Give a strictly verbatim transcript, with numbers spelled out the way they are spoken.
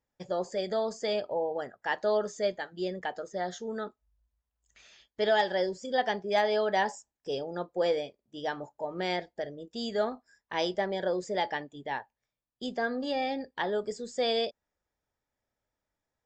es doce doce o bueno, catorce, también catorce de ayuno, pero al reducir la cantidad de horas que uno puede, digamos, comer permitido, ahí también reduce la cantidad. Y también algo que sucede